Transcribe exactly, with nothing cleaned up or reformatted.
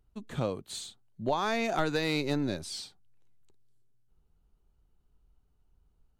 blue coats. Why are they in this?